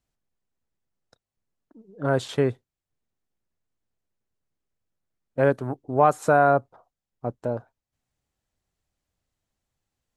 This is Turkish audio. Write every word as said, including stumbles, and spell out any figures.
Ha, şey evet, W- WhatsApp hatta.